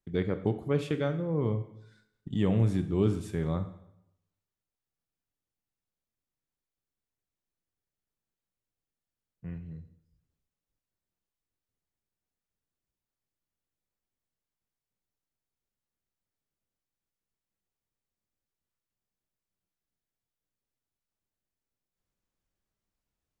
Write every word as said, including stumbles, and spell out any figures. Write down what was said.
E daqui a pouco vai chegar no i onze, doze, sei lá. Uhum.